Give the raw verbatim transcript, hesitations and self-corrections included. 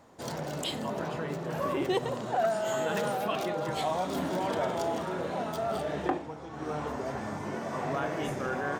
I'll portray that name. I'm not even fucking joking. A Wacky burger.